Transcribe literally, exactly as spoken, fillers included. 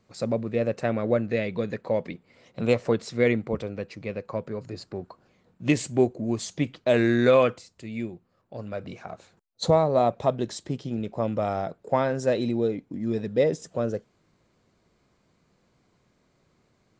kwa sababu the other time I went there, I got the copy, and therefore it's very important that you get a copy of this book. This book will speak a lot to you on my behalf. Swala la public speaking ni kwamba kwanza ili you are the best, kwanza